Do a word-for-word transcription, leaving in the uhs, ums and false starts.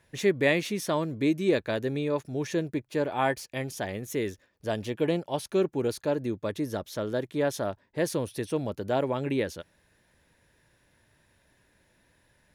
एकुणशे ब्यांयशीं सावन Bedi Akademi of motion picture arts and sciences, जांचे कडेन ऑस्कर पुरस्कार दिवपाची जापसालदारकी आसा, हे संस्थेचो मतदार वांगडी आसा.